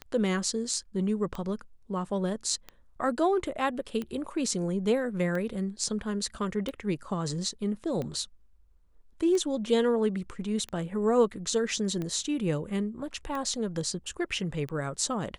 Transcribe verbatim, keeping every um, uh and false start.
The masses, the New Republic, La Follettes, are going to advocate increasingly their varied and sometimes contradictory causes in films. These will generally be produced by heroic exertions in the studio and much passing of the subscription paper outside.